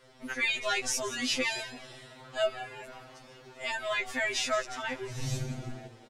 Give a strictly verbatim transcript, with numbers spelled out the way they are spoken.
create like solution um, in like very short time.